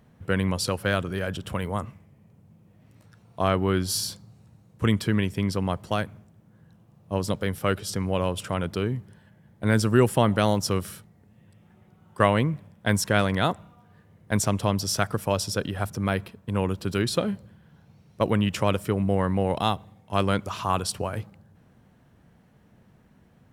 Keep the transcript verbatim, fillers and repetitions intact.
burning myself out at the age of twenty-one. I was putting too many things on my plate. I was not being focused in what I was trying to do. And there's a real fine balance of growing and scaling up, and sometimes the sacrifices that you have to make in order to do so. But when you try to fill more and more up, I learnt the hardest way.